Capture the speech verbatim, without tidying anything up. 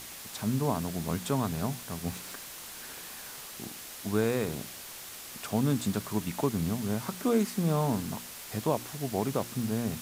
잠도 안 오고 멀쩡하네요 라고. 왜 저는 진짜 그거 믿거든요. 왜 학교에 있으면 막 배도 아프고 머리도 아픈데